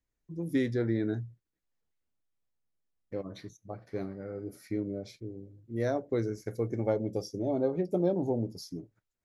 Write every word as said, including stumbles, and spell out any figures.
do vídeo ali, né? Eu acho isso bacana, cara, do filme, eu acho. E é uma coisa, você falou que não vai muito ao cinema, né? Eu também não vou muito ao cinema.